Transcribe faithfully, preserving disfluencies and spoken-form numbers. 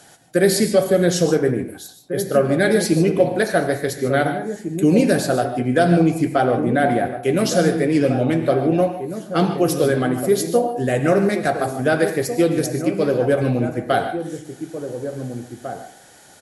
Tres situaciones sobrevenidas, extraordinarias y muy complejas de gestionar, que unidas a la actividad municipal ordinaria, que no se ha detenido en momento alguno, han puesto de manifiesto la enorme capacidad de gestión de este tipo de gobierno municipal.